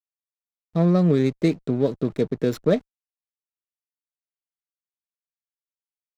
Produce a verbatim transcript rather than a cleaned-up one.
How long will it take to walk to Capital Square